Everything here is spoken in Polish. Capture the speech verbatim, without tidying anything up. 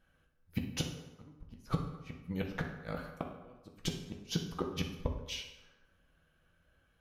Wieczorem grupki schodzą się w mieszkaniach, a bardzo wcześnie szybko idzie spać.